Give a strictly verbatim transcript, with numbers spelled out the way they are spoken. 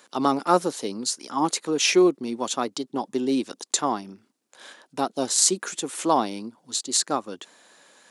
Among other things, the article assured me what I did not believe at the time, that the secret of flying was discovered.